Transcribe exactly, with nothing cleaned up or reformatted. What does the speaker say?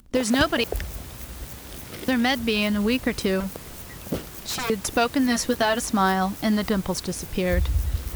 There's nobody. There med be in a week or two. She had spoken this without a smile, and the dimples disappeared.